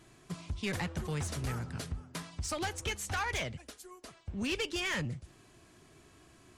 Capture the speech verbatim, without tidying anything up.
here at the Voice of America. So let's get started. We begin